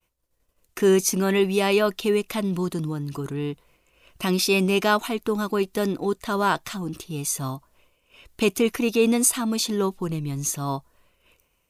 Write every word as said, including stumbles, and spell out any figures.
그 증언을 위하여 계획한 모든 원고를 당시에 내가 활동하고 있던 오타와 카운티에서 배틀크릭에 있는 사무실로 보내면서